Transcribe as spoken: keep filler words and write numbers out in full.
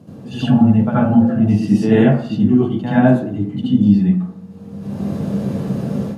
si on n'en est pas non plus nécessaire, si l'uricase est utilisé.